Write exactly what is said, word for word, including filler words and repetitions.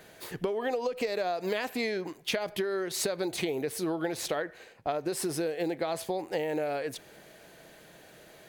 But we're going to look at uh, Matthew chapter seventeen. This is where we're going to start. Uh, this is uh, in the gospel, and uh, it's